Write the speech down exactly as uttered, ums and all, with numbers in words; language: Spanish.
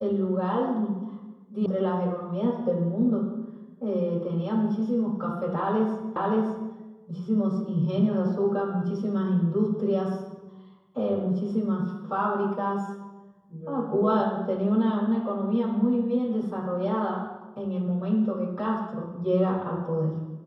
el lugar de entre las economías del mundo. Eh, tenía muchísimos cafetales, tales, muchísimos ingenios de azúcar, muchísimas industrias, eh, muchísimas fábricas. Ah, Cuba tenía una, una economía muy bien desarrollada en el momento que Castro llega al poder.